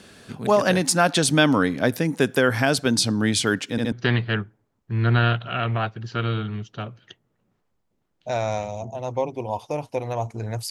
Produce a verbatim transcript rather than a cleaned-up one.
Well, and it's not just memory. I think that there has been some research in التاني حلو ان انا ابعت رسالة للمستقبل. آه انا برضو لو هختار اختار ان انا ابعت لنفسي